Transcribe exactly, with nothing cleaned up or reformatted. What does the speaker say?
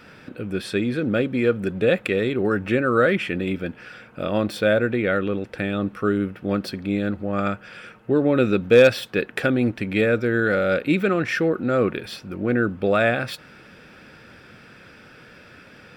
of the season, maybe of the decade or a generation even. Uh, on Saturday, our little town proved once again why we're one of the best at coming together, uh, even on short notice. The Winter Blast